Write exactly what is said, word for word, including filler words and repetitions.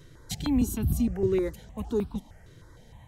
Місяці були, отой